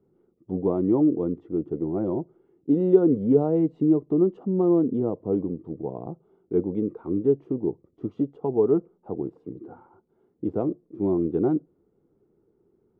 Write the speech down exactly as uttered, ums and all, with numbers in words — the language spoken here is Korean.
무관용 원칙을 적용하여 일 년 이하의 징역 또는 천만 원 이하 벌금 부과, 외국인 강제 출국, 즉시 처벌을 하고 있습니다. 이상 중앙재난